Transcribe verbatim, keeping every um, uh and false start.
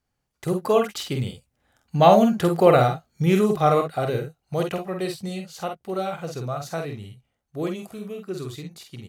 धूपगढ़ थिखिनि: माउन्ट धूपगढ़आ मिरु भारत आरो मध्य प्रदेशनि सातपुड़ा हाजोमा सारिनि बयनिख्रुइबो गोजौसिन थिखिनि।